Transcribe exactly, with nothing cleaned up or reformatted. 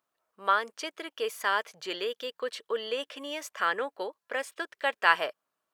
मानचित्र के साथ जिले के कुछ उल्लेखनीय स्थानों को प्रस्तुत करता है।